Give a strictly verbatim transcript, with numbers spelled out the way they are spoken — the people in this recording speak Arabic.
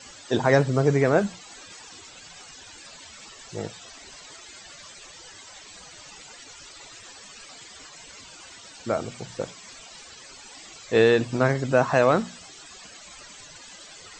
الحاجة اللي في دماغك دي جماد؟ ماشي. لا مش مفترس. اللي في دماغك ده حيوان؟